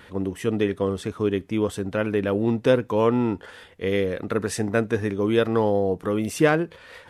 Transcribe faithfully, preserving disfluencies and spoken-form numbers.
conducción del Consejo Directivo Central de la UNTER con eh, representantes del gobierno provincial.